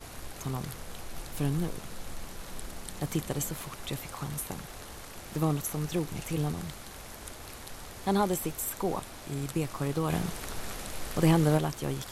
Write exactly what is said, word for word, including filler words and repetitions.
honom förrän nu. Jag tittade så fort jag fick chansen. Det var något som drog mig till honom. Han hade sitt skåp i B-korridoren och det hände väl att jag gick